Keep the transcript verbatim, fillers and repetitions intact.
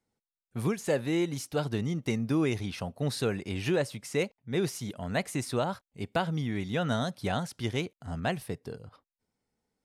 Vous le savez, l'histoire de Nintendo est riche en consoles et jeux à succès, mais aussi en accessoires, et parmi eux il y en a un qui a inspiré un malfaiteur.